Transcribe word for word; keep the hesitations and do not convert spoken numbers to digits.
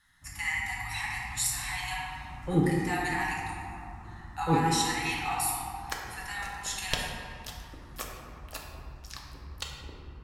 تاكل حاجات مش صحية ممكن تعمل عليك دهون أو على الشرايين أقصد.